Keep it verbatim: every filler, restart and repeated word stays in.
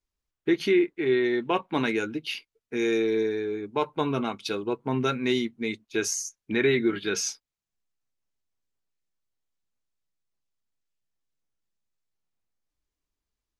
Peki e, Batman'a geldik. E, Batman'da ne yapacağız? Batman'da ne yiyip ne içeceğiz? Nereyi göreceğiz?